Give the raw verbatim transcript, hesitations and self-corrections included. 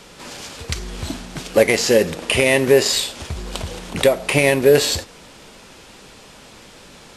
like I said, canvas, duck canvas.